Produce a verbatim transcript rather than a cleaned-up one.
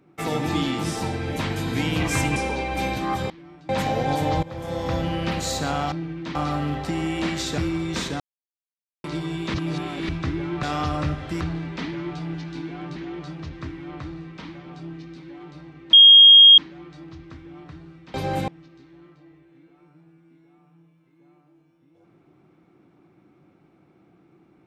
For peace, we sing Om Shanti Shanti Shanti.